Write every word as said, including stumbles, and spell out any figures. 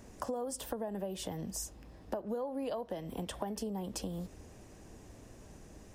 closed for renovations, but will reopen in twenty nineteen.